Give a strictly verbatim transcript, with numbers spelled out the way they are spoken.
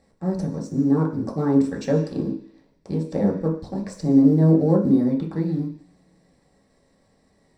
Arthur was not inclined for joking. The affair perplexed him in no ordinary degree.